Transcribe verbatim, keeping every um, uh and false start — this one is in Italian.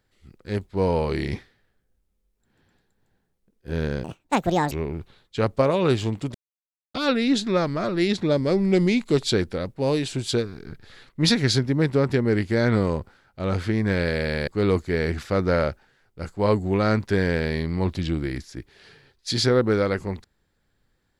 e poi eh, è curioso, cioè a parole sono tutti all'Islam, all'Islam è un nemico eccetera, poi succede, mi sa che il sentimento anti-americano alla fine è quello che fa da, da coagulante in molti giudizi. Ci sarebbe da raccontare